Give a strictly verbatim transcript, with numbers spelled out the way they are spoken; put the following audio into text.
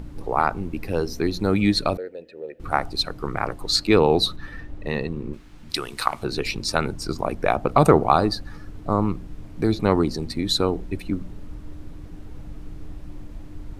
Latin because there's no use other than to really practice our grammatical skills and doing composition sentences like that. But otherwise, um, there's no reason to. So if you